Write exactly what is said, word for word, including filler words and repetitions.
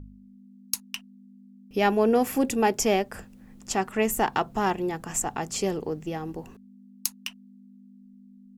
Yamo nofut matek chakre sa apar nyaka sa achiel odhiambo.